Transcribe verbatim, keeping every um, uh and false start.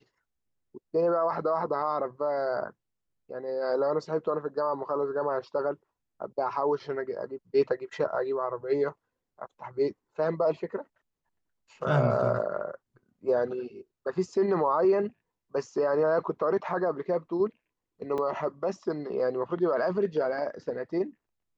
والتاني بقى واحدة واحدة هعرف بقى. يعني لو أنا صحيت وأنا في الجامعة لما أخلص جامعة هشتغل، أبدأ أحوش عشان أجي- أجيب بيت، أجيب شقة، أجيب عربية، أفتح بيت. فاهم بقى الفكرة؟ ف فاهمك اه. يعني مفيش سن معين. بس يعني أنا كنت قريت حاجة قبل كده بتقول إنه ما يحب، بس إن يعني المفروض يبقى الأفريج على سنتين